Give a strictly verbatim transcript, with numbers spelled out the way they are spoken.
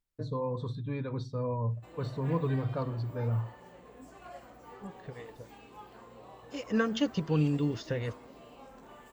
so- sostituire questo, questo modo di mercato che si crea. Ho capito. E non c'è tipo un'industria che